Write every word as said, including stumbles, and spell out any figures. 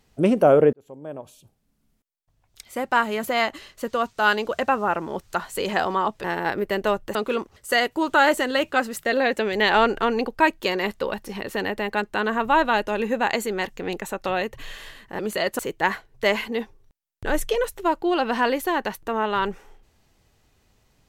Mihin tämä yritys on menossa? Sepä, ja se, se tuottaa niin kuin epävarmuutta siihen omaan oppimiseen, miten te olette. On kyllä, se kultaisen leikkauspisteen löytäminen on, on niin kuin kaikkien etu, että sen eteen kannattaa nähdä vaivaa, ja toi oli hyvä esimerkki, minkä sä toit, missä et sitä tehnyt. No, olisi kiinnostavaa kuulla vähän lisää tästä tavallaan